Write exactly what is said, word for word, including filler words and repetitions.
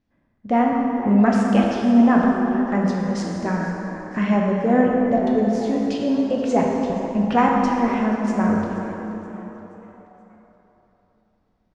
Then we must get him another, answered the Sultana. I have a girl that will suit him exactly, and clapped her hands loudly.